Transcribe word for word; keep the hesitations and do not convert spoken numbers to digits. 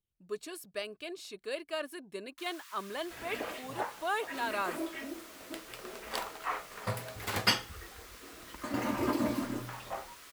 بہٕ چھس بینٛک کٮ۪ن شکٲرۍ قرض دنہٕ کٮ۪ن عملن پیٹھ پوٗرٕ پٲٹھۍ ناراض۔